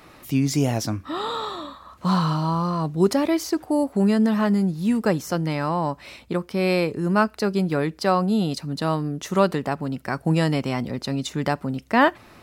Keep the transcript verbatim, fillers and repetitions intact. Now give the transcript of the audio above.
enthusiasm. 와, 모자를 쓰고 공연을 하는 이유가 있었네요. 이렇게 음악적인 열정이 점점 줄어들다 보니까, 공연에 대한 열정이 줄다 보니까